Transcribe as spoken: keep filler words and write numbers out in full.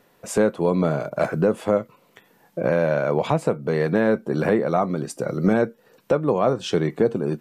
وما أهدافها. وحسب بيانات الهيئة العامة للاستعلامات تبلغ عدد الشركات